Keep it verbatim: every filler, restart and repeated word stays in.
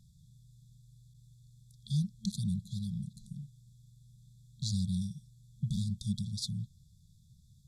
አንድ ቀን እንኳን አልመጣም። ዛሬ በአንተ የደረሰው